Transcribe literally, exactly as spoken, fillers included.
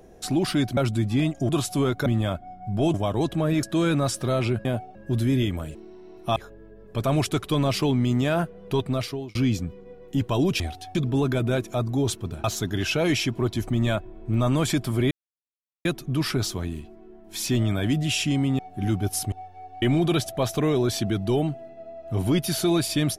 слушает каждый день, удрствуя ко меня, бог ворот моих, стоя на страже у дверей моих. Ах, потому что кто нашел меня, тот нашел жизнь, и получит благодать от Господа, а согрешающий против меня наносит вред душе своей. Все ненавидящие меня любят смерть. И мудрость построила себе дом, вытесала семь